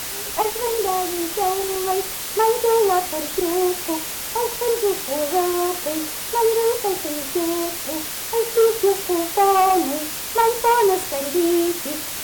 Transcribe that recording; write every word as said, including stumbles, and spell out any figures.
As when daring daylight, neither love for shooter. I send you for rubbish, neither facing shooter. I see you for bonus, my bonus can be